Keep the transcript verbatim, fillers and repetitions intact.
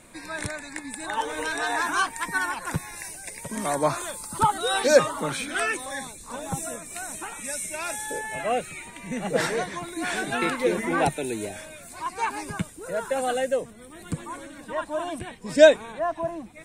Baba. Koş.